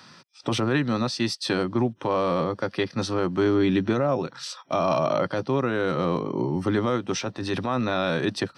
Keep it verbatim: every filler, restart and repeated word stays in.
В то же время у нас есть группа, как я их называю, боевые либералы, которые выливают ушаты дерьма на этих